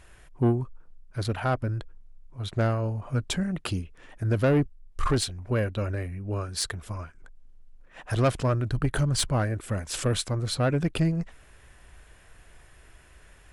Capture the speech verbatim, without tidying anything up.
who, as it happened, was now a turnkey in the very prison where Darnay was confined, had left London to become a spy in France, first on the side of the king,